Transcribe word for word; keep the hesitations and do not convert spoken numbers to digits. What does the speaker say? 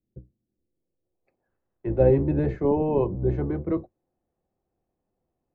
E daí me deixou, me deixou meio preocupado.